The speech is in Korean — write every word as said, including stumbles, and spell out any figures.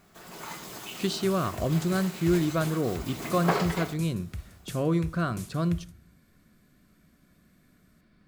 취씨와 엄중한 규율 위반으로 입건 심사 중인 저우융캉 전